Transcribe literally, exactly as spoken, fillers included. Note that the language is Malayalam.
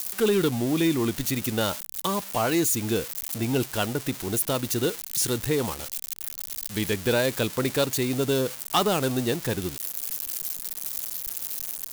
അടുക്കളയുടെ മൂലയിൽ ഒളിപ്പിച്ചിരിക്കുന്ന ആ പഴയ സിങ്ക് നിങ്ങൾ കണ്ടെത്തി പുനഃസ്ഥാപിച്ചത് ശ്രദ്ധേയമാണ്. വിദഗ്ധരായ കൽപ്പണിക്കാർ ചെയ്യുന്നത് അതാണെന്ന് ഞാൻ കരുതുന്നു.